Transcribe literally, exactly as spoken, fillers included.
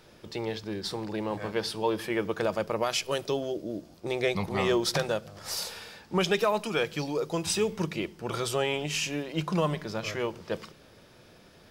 Tinhas de sumo de limão é. para ver se o óleo de fígado de bacalhau vai para baixo, ou então o, o, ninguém não comia não. o stand-up. Mas naquela altura aquilo aconteceu porquê? Por razões económicas, acho é. eu. Até porque